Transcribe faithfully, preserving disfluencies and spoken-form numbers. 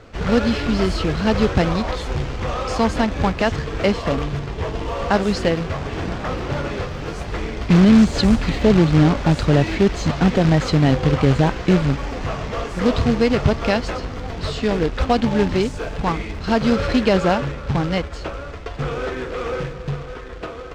Rediffusé sur Radio Panique, cent cinq point quatre F M, à Bruxelles. Une émission qui fait le lien entre la flottille internationale Pelgaza et vous. Retrouvez les podcasts sur le w w w point radio free gaza point net.